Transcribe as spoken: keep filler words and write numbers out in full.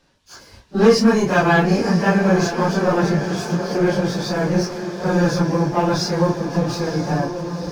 L'eix mediterrani encara no disposa de les infraestructures necessàries per a desenvolupar la seua potencialitat.